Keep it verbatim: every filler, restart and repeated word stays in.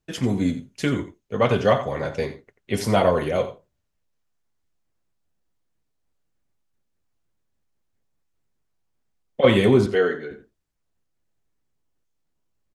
Stitch movie too. They're about to drop one, I think, if it's not already out. Oh yeah, it was very good.